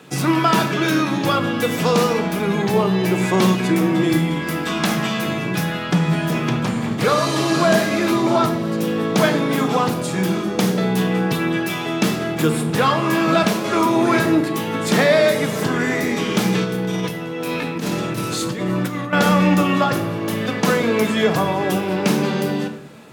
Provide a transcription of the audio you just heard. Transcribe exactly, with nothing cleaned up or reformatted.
Smart blue, wonderful, blue, wonderful to me. Go where you want, when you want to. Just don't let the wind tear you free. Stick around the light that brings you home.